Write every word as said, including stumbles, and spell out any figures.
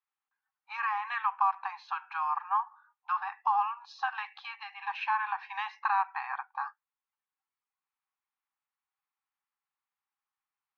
Irene lo porta in soggiorno, dove Holmes le chiede di lasciare la finestra aperta.